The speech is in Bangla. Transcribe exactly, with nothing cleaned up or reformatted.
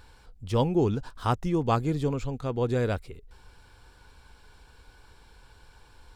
জঙ্গল হাতি ও বাঘের জনসংখ্যা বজায় রাখে।